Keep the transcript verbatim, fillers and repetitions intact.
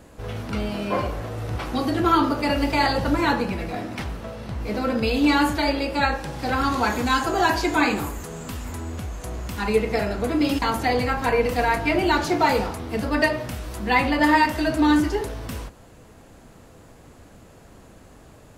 මේ හොඳටම හම්බ කරන කෑල්ල තමයි අද ඉගෙන ගන්න. එතකොට මේ hear style එක කරාම වටිනාකම ලක්ෂ පයින්නවා. හරියට කරනකොට මේ hear style එකක් හරියට කරා කියන්නේ ලක්ෂ පයින්නවා. එතකොට බ්‍රයිඩ්ලා දහයක් කළොත් මාසෙට